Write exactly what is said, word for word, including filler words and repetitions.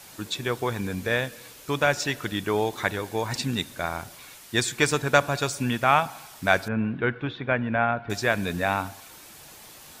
치려고 했는데 또다시 그리로 가려고 하십니까? 예수께서 대답하셨습니다. 낮은 열두 시간이나 되지 않느냐?